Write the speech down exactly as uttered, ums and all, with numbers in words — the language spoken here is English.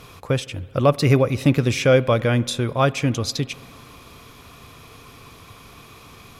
Question. I'd love to hear what you think of the show by going to iTunes or Stitcher.